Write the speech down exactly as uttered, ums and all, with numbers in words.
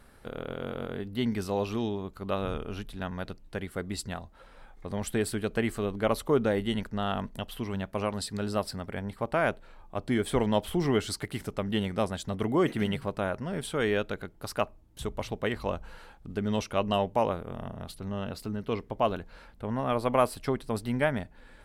э, деньги заложил, когда жителям этот тариф объяснял. Потому что если у тебя тариф этот городской, да, и денег на обслуживание пожарной сигнализации, например, не хватает, а ты ее все равно обслуживаешь из каких-то там денег, да, значит, на другое тебе не хватает. Ну и все, и это как каскад, все пошло-поехало, доминошка одна упала, остальное, остальные тоже попадали. То надо разобраться, что у тебя там с деньгами,